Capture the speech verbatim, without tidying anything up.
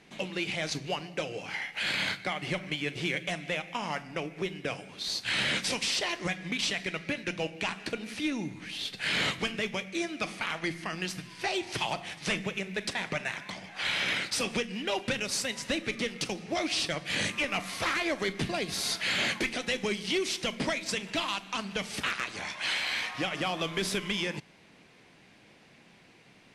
only has one door. God help me in here. And there are no windows. So Shadrach, Meshach, and Abednego got confused. When they were in the fiery furnace, they thought they were in the tabernacle. So with no better sense, they began to worship in a fiery place because they were used to praising God under fire. Y'all are missing me in